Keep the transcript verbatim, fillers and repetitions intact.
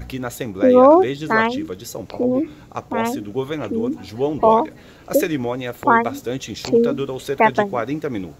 aqui na Assembleia Legislativa de São Paulo, a posse do governador João Dória. A cerimônia foi bastante enxuta, durou cerca de quarenta minutos.